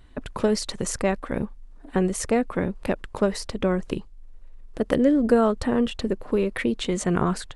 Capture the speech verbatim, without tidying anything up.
kept close to the Scarecrow, and the Scarecrow kept close to Dorothy. But the little girl turned to the queer creatures and asked,